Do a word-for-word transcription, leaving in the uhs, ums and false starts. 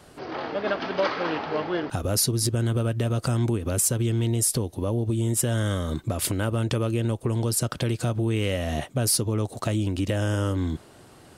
Abasuubuzi bano babadde abakambwe basabye minisita okubawa obuyinza bafune abantu abagenda okulongoosa akatale kabwe basobola okukayingira.